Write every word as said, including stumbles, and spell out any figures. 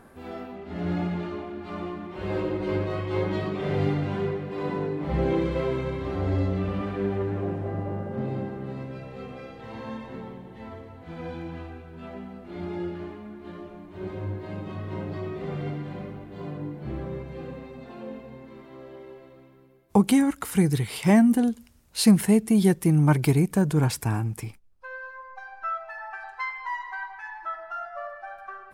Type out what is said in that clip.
Ο Γκέοργκ Φρίντριχ Χέντελ συνθέτει για την Μαργκερίτα Ντουραστάντη.